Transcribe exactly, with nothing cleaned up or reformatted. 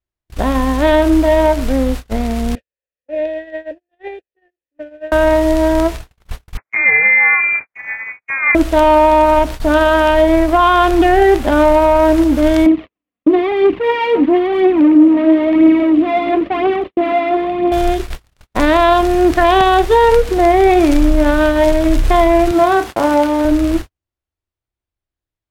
and everything. Thoughts I wandered on the naked dreaming and passing, and presently I came upon